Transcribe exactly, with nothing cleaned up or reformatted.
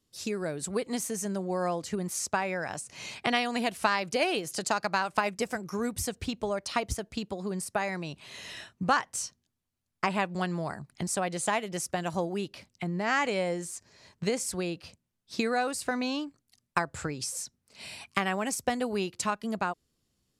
heroes, witnesses in the world who inspire us. And I only had five days to talk about five different groups of people or types of people who inspire me. But I had one more. And so I decided to spend a whole week. And that is this week, heroes for me are priests. And I want to spend a week talking about